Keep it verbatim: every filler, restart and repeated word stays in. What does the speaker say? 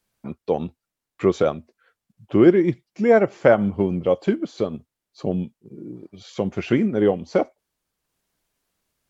femton procent, då är det ytterligare femhundratusen som, som försvinner i omsättning.